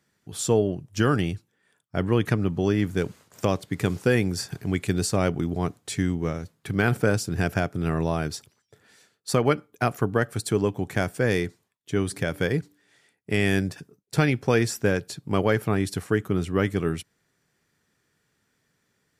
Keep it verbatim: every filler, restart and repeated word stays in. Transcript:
soul journey, I've really come to believe that thoughts become things, and we can decide what we want to uh, to manifest and have happen in our lives. So I went out for breakfast to a local cafe, Joe's Cafe, and tiny place that my wife and I used to frequent as regulars.